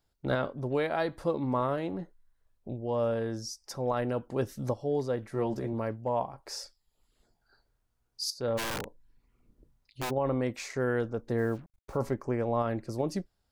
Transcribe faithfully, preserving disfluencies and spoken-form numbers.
Now, the way I put mine was to line up with the holes I drilled in my box. So you want to make sure that they're perfectly aligned, because once you